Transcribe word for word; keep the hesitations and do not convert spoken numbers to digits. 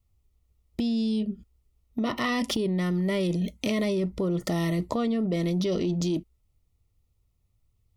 Pii ma a ki i nam Nail en aye pol kare konyo bene jo Egypt.